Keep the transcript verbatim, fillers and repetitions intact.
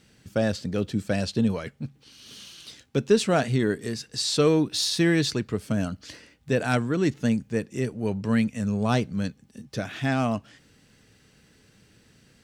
fast and go too fast anyway. But this right here is so seriously profound that I really think that it will bring enlightenment to how